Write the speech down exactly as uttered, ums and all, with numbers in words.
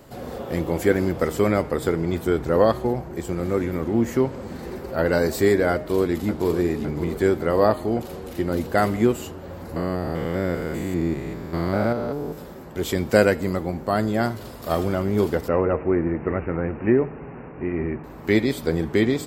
en confiar en mi persona para ser ministro de Trabajo. Es un honor y un orgullo. Agradecer a todo el equipo del Ministerio de Trabajo, que no hay cambios. Presentar a quien me acompaña, a un amigo que hasta ahora fue director nacional de empleo, eh, Pérez, Daniel Pérez.